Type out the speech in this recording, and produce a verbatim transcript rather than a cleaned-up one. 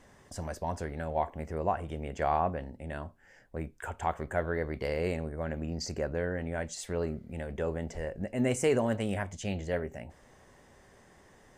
So my sponsor, you know, walked me through a lot. He gave me a job, and, you know, we talked recovery every day, and we were going to meetings together, and, you know, I just really, you know, dove into it. And they say the only thing you have to change is everything.